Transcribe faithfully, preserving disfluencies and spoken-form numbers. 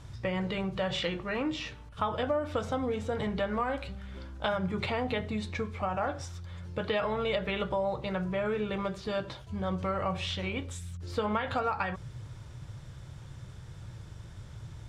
expanding their shade range. However, for some reason in Denmark, um, you can get these two products, but they're only available in a very limited number of shades. So my color I